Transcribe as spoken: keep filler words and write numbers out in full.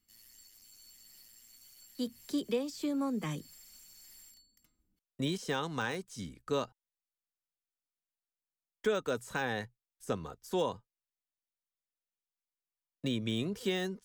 筆記練習問題。你想买几个？这个菜怎么做？你明天